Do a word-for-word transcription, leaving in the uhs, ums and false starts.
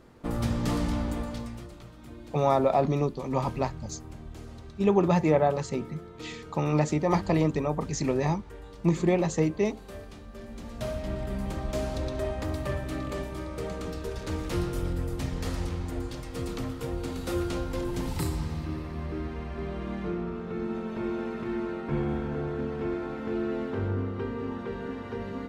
como al, al minuto, los aplastas. Y lo vuelves a tirar al aceite. Con el aceite más caliente, ¿no? Porque si lo dejas muy frío el aceite,